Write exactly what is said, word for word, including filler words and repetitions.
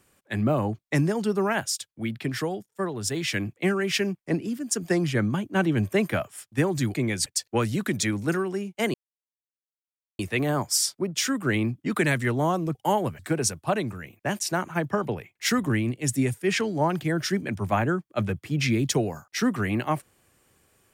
and mow, and they'll do the rest. Weed control, fertilization, aeration, and even some things you might not even think of. They'll do as it, while you can do literally anything else. With TruGreen, you can have your lawn look all of it good as a putting green. That's not hyperbole. TruGreen is the official lawn care treatment provider of the P G A Tour. TruGreen offers